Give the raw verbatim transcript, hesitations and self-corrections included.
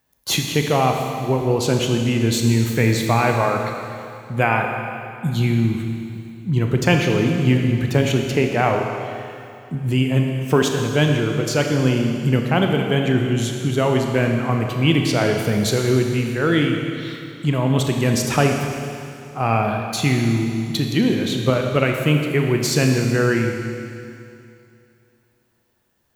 to kick off what will essentially be this new phase five arc that you, you know, potentially, you, you potentially take out the and first an Avenger, but secondly, you know, kind of an Avenger who's who's always been on the comedic side of things. So it would be very, you know, almost against type uh, to to do this. But but I think it would send a very